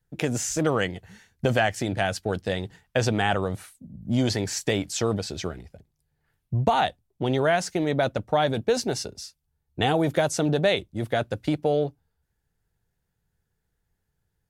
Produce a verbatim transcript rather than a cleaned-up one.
considering the vaccine passport thing as a matter of using state services or anything. But when you're asking me about the private businesses, now we've got some debate. You've got the people